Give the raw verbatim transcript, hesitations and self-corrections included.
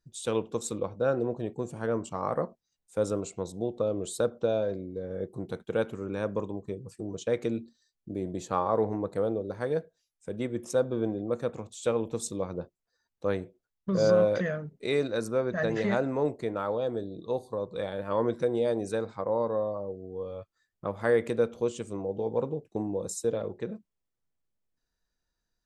بتشتغل بتفصل لوحدها، ان ممكن يكون في حاجه مشعره، فازه مش مظبوطه مش ثابته، ال- الكونتاكتورات والريليهات برضو ممكن يبقى فيهم مشاكل، بي- بيشعروا هم كمان ولا حاجه. فدي بتسبب ان المكنه تروح تشتغل وتفصل لوحدها. طيب، بالظبط آه يعني. ايه الاسباب يعني التانية؟ هل في ممكن عوامل اخرى، يعني عوامل تانية يعني زي الحراره او او حاجه كده تخش في الموضوع برضو تكون مؤثره او كده؟